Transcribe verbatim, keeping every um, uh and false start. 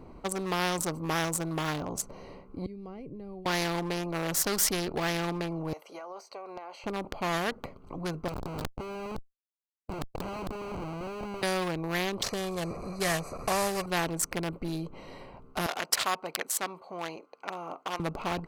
and miles of miles and miles. You might know Wyoming or associate Wyoming with Yellowstone National Park, with buffalo and ranching, and yes, all of that is going to be uh, a topic at some point uh, on the podcast.